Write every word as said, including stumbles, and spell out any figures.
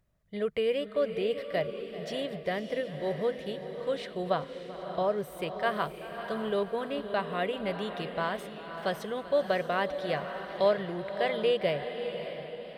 लुटेरे को देखकर, जीवदंत्र बहुत ही खुश हुआ, और उससे कहा, तुम लोगों ने पहाड़ी नदी के पास, फसलों को बर्बाद किया, और लूटकर ले गए।